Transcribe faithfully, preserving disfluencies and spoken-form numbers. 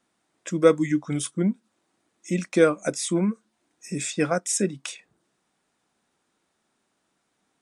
Tuba Büyüküstün, İlker Aksum et Firat Çelik.